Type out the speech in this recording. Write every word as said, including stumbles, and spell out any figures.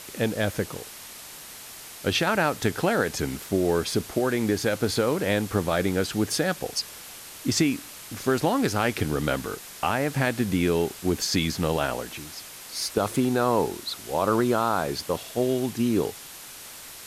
and ethical. A shout out to Claritin for supporting this episode and providing us with samples. You see, for as long as I can remember, I have had to deal with seasonal allergies. Stuffy nose, watery eyes, the whole deal.